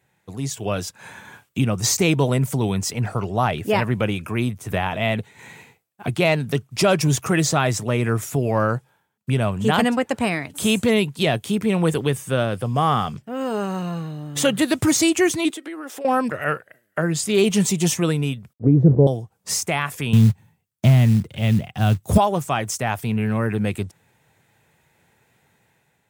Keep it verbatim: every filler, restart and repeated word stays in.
at least was, you know, the stable influence in her life. Yeah. And everybody agreed to that. And again, the judge was criticized later for, you know, keeping not, him with the parents. Keeping, yeah, keeping him with with the, the mom. Oh. So did the procedures need to be reformed, or, or does the agency just really need reasonable staffing and, and uh, qualified staffing in order to make it?